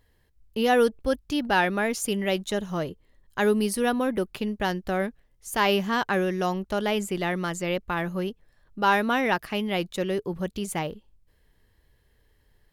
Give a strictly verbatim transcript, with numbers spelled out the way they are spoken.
ইয়াৰ উৎপত্তি বাৰ্মাৰ চিন ৰাজ্যত হয় আৰু মিজোৰামৰ দক্ষিণ প্ৰান্তৰ ছাইহা আৰু লংটলাই জিলাৰ মাজেৰে পাৰ হৈ বাৰ্মাৰ ৰাখাইন ৰাজ্যলৈ উভতি যায়।